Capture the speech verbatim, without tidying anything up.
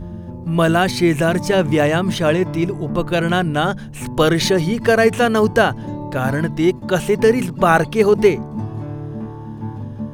मला शेजारच्या व्यायामशाळेतील उपकरणांना स्पर्शही करायचा नव्हता कारण ते कसे तरीच बारके होते.